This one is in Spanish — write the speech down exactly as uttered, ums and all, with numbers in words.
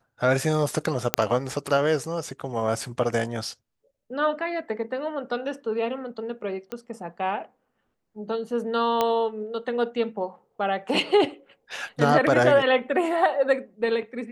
A ver si no nos tocan los apagones otra vez, ¿no? Así como hace un par de años. No, cállate, que tengo un montón de estudiar y un montón de proyectos que sacar. Entonces no, no tengo tiempo para que el No, servicio de para, electricidad, de, de electricidad